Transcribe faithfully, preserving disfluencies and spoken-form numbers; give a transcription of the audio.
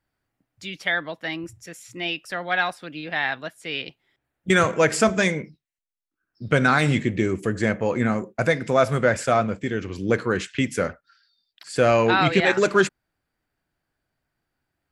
do terrible things to snakes, or what else would you have? Let's see. You know, like something benign you could do, for example, you know, I think the last movie I saw in the theaters was Licorice Pizza. So oh, you can yeah. make licorice